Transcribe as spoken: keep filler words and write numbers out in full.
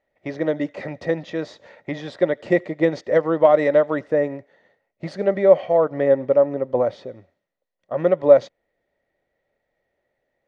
He's going to be contentious. He's just going to kick against everybody and everything. He's going to be a hard man, but I'm going to bless him. I'm going to bless him.